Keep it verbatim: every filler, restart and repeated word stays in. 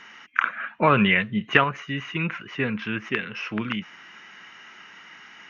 二年，以江西星子县知县署理。